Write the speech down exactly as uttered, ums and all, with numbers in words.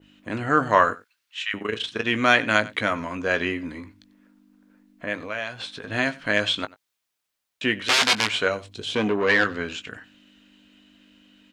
In her heart she wished that he might not come on that evening. At last, at half past nine, she exerted herself to send away her visitor.